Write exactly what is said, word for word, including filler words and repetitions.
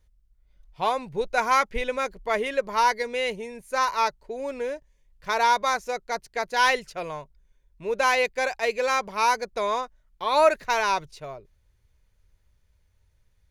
हम भुतहा फिल्मक पहिल भागमे हिंसा आ खून खराबासँ कचकचायल छलहुँ मुदा एकर अगिला भाग तँ आओर खराब छल।